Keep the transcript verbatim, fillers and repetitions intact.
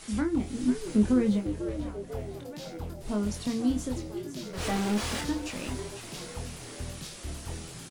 Vernon, encouraging proposed her niece's visa to the country.